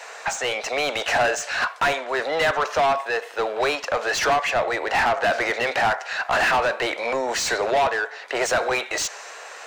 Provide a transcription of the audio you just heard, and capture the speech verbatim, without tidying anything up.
to me, because I would have never thought that the weight of this drop shot weight would have that big of an impact on how that bait moves through the water, because that weight is